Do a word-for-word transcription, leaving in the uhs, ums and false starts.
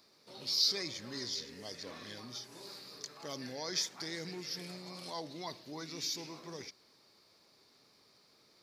uns seis meses, mais ou menos, para nós termos um, alguma coisa sobre o projeto.